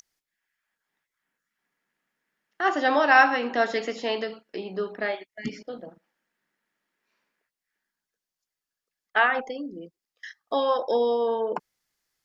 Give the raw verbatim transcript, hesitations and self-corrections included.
Ah, você já morava, então achei que você tinha ido, ido pra aí pra estudar. Ah, entendi. Ô, ô,